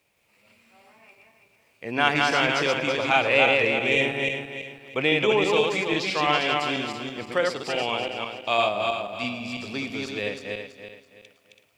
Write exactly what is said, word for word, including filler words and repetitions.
And now he's trying to tell people how to act, amen. But in doing so, he's just trying to impress upon uh, these believers that